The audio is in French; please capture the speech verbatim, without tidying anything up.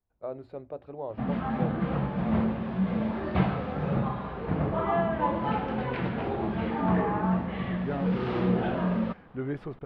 Ah, nous sommes pas très loin, je pense que... Bien, euh, le vaisseau